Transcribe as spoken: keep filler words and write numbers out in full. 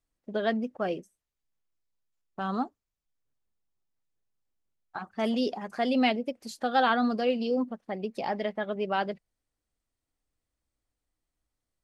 تتغدي كويس، فاهمة؟ هتخلي هتخلي معدتك تشتغل على مدار اليوم، فتخليكي قادرة تاخدي بعد